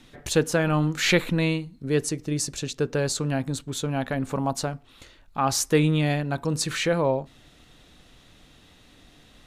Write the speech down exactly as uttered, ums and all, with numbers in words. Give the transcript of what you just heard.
Přece jenom všechny věci, které si přečtete, jsou nějakým způsobem nějaká informace a stejně na konci všeho